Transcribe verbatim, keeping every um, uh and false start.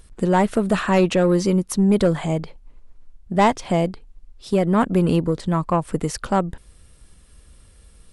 The life of the Hydra was in its middle head. That head he had not been able to knock off with his club.